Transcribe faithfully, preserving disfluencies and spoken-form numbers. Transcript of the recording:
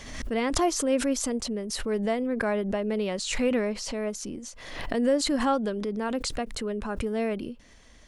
But anti-slavery sentiments were then regarded by many as traitorous heresies, and those who held them did not expect to win popularity.